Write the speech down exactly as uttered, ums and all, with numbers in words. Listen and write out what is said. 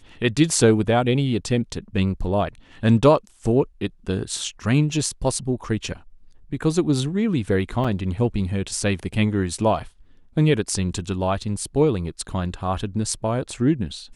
It did so without any attempt at being polite, and Dot thought it the strangest possible creature, because it was really very kind in helping her to save the kangaroo's life, and yet it seemed to delight in spoiling its kind-heartedness by its rudeness.